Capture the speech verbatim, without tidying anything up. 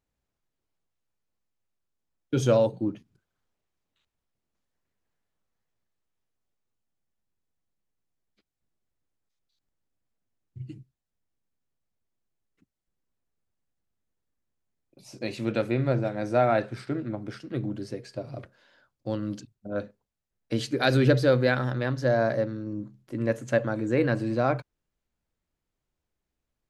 Das ist ja auch gut. Ich würde auf jeden Fall sagen, also Sarah hat bestimmt, macht bestimmt eine gute Sechs da ab. Und äh, ich, also ich habe es ja, wir, wir haben es ja ähm, in letzter Zeit mal gesehen. Also sie sagt,